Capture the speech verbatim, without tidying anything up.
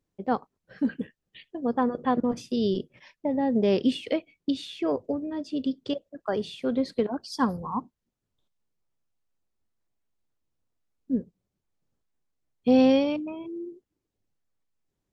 けど、でもたの楽しい。でなんで、一緒、え、一緒、同じ理系とか一緒ですけど、あきさんは？うん。へえ、